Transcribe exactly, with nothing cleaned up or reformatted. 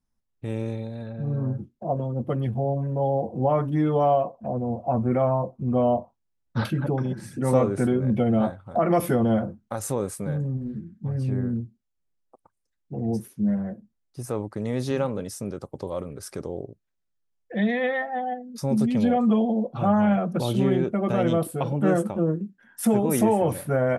へえ。うん。あの、やっぱり日本の和牛は、あの、油が均等に広がそうってるみですね。たいな、はいはい。ありますよね。あ、そうですね。うん、う和牛。ん、そうですね。実は僕、ニュージーランドに住んでたことがあるんですけど、ええそのニュージーラ時も、ンド、はいはい、はい、和牛私も行ったことあ大人気。ります。あ、本当ですか？うん、うん。そう、すごいですそうですね。よね。